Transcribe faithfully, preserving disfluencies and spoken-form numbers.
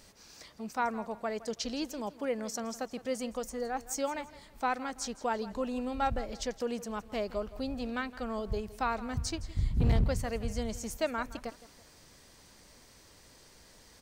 un farmaco quale tocilizumab, oppure non sono stati presi in considerazione farmaci quali golimumab e certolizumab pegol, quindi mancano dei farmaci in questa revisione sistematica.